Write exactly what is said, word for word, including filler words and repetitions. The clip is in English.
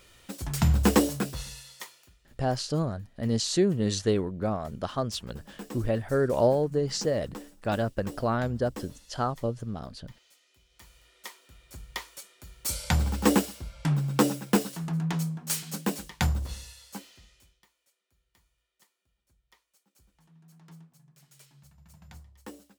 Passed on, and as soon as they were gone, the huntsman, who had heard all they said, got up and climbed up to the top of the mountain.